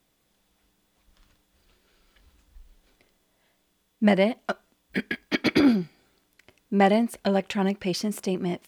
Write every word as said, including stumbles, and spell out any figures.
Medi- Medin's electronic patient statement